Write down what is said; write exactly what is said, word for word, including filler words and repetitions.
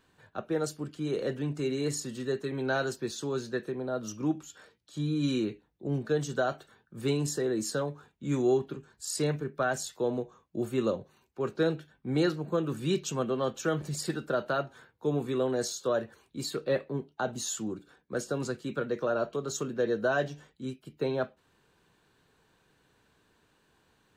apenas porque é do interesse de determinadas pessoas, de determinados grupos, que um candidato vença a eleição e o outro sempre passe como o vilão. Portanto, mesmo quando vítima, Donald Trump tem sido tratado como vilão nessa história. Isso é um absurdo. Mas estamos aqui para declarar toda a solidariedade e que tenha